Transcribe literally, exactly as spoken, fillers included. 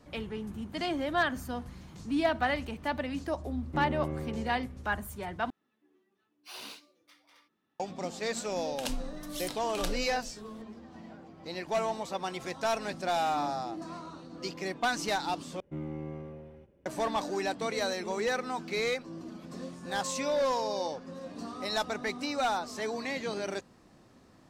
el veintitrés de marzo, día para el que está previsto un paro general parcial. Vamos. Un proceso de todos los días en el cual vamos a manifestar nuestra discrepancia absoluta con la reforma jubilatoria del gobierno, que nació en la perspectiva, según ellos, de